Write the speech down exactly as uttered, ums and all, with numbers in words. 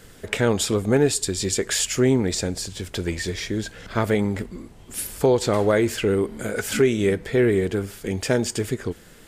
The Council of Ministers is extremely sensitive to these issues, having fought our way through a three-year period of intense difficulty.